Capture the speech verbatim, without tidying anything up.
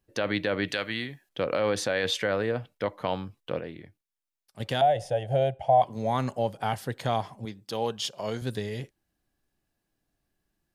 w w w dot o s a australia dot com dot a u. Okay, so you've heard part one of Africa with Dodge over there.